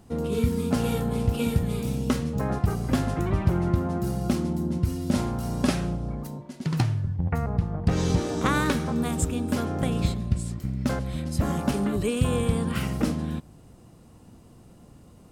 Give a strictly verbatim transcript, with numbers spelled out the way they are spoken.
Gimme, gimme, gimme. I'm asking for patience so I can live.